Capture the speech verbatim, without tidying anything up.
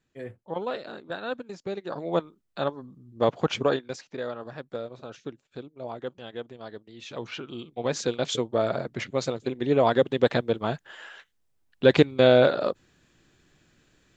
ايه. والله يعني انا بالنسبه لي عموما انا ما باخدش براي الناس كتير قوي. انا بحب مثلا اشوف الفيلم، لو عجبني عجبني، ما عجبنيش او ش- الممثل نفسه ب- بشوف مثلا فيلم ليه، لو عجبني بكمل معاه. لكن